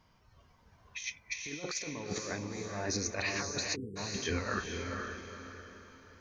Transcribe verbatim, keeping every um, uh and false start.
She looks them over and realizes that Harrison lied to her.